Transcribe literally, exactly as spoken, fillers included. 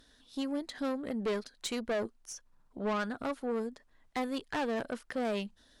He went home and built two boats, one of wood and the other of clay.